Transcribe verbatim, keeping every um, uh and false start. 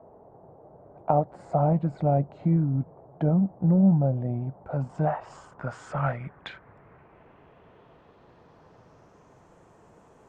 Outsiders like you don't normally possess the sight.